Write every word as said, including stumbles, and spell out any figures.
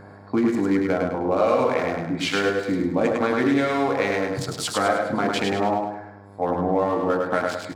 please leave them below, and be sure to like my video and subscribe to my channel for more WordPress tutorials.